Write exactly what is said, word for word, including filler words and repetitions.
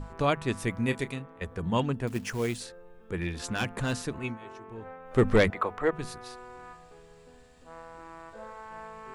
Thought is significant at the moment of a choice, but it is not constantly measurable for practical purposes.